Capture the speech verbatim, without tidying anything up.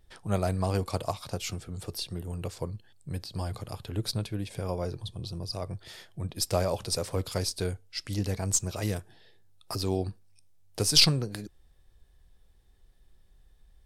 Und allein Mario Kart acht hat schon fünfundvierzig Millionen davon. Mit Mario Kart acht Deluxe natürlich, fairerweise muss man das immer sagen. Und ist daher auch das erfolgreichste Spiel der ganzen Reihe. Also, das ist schon